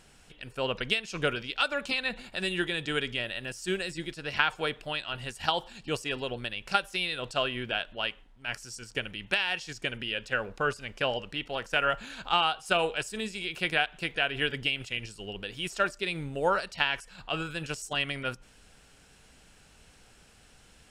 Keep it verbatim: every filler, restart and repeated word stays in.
and fill it up again. She'll go to the other cannon, and then you're going to do it again. And as soon as you get to the halfway point on his health, you'll see a little mini cutscene. It'll tell you that like Maxis is going to be bad, she's going to be a terrible person and kill all the people, etc. Uh so as soon as you get kicked out, kicked out of here, the game changes a little bit. He starts getting more attacks other than just slamming the